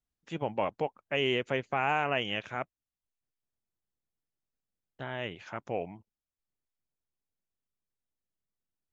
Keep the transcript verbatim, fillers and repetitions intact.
ที่ผมบอกพวกไอ้ไฟฟ้าอะไรอย่างเงี้ยครับได้ครับผม